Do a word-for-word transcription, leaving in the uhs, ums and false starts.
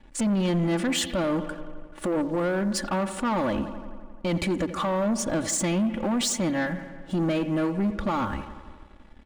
Simeon never spoke, for words are folly, and to the calls of saint or sinner he made no reply.